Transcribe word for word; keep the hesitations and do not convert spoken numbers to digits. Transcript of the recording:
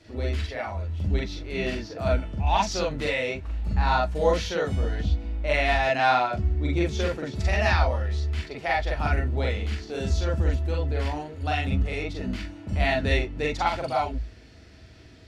Wave Challenge, which is an awesome day uh, for surfers, and uh, we give surfers ten hours to catch one hundred waves. So the surfers build their own landing page, and, and they, they talk about